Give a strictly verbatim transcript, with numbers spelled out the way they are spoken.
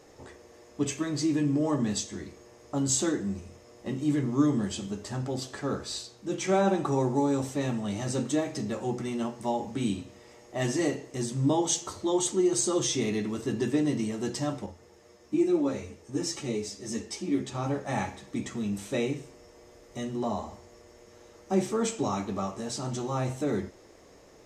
which brings even more mystery, uncertainty, and even rumors of the temple's curse. The Travancore royal family has objected to opening up Vault B, as it is most closely associated with the divinity of the temple. Either way, this case is a teeter-totter act between faith and law. I first blogged about this on July third.